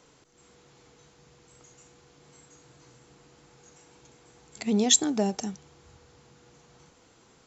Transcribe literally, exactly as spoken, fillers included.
конечно дата